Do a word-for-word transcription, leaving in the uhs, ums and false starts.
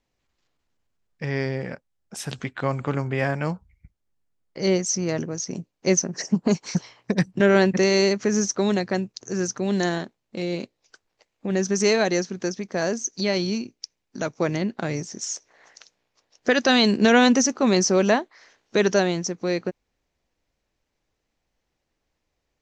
Eh, salpicón colombiano. Eh, sí, algo así. Eso. Normalmente, pues es como una, can- es como una, eh, una especie de varias frutas picadas y ahí la ponen a veces. Pero también, normalmente se come sola, pero también se puede. con-